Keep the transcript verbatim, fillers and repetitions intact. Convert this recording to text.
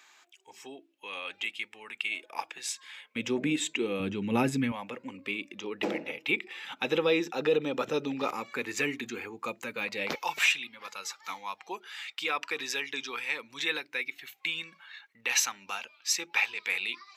वो जेके बोर्ड के ऑफिस में जो भी जो मुलाजिम है वहाँ पर उन पे जो डिपेंड है, ठीक। अदरवाइज़ अगर मैं बता दूंगा आपका रिज़ल्ट जो है वो कब तक आ जाएगा, ऑफिशियली मैं बता सकता हूँ आपको कि आपका रिज़ल्ट जो है मुझे लगता है कि फिफ्टीन दिसंबर से पहले पहले